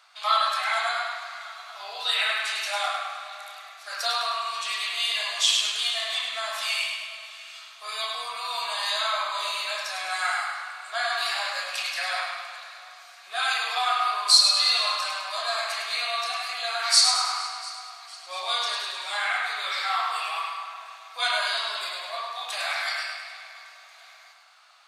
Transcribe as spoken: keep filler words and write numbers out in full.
قال تعالى: ووضع الكتاب فترى المجرمين مشفقين مما فيه ويقولون يا ويلتنا ما لهذا الكتاب لا يغادر صغيرة ولا كبيرة إلا أحصاها ووجدوا ما عملوا حاضرا ولا يظلم ربك أحدا.